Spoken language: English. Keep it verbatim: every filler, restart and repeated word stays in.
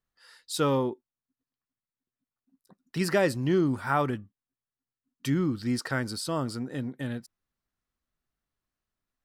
So these guys knew how to do these kinds of songs, and and, and it's